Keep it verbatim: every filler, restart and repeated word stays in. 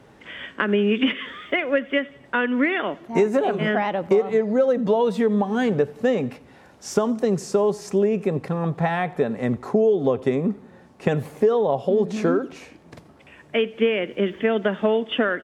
I mean, you just, it was just unreal. That's Isn't it incredible? It, it really blows your mind to think something so sleek and compact and, and cool looking can fill a whole mm-hmm. church. It did. It filled the whole church.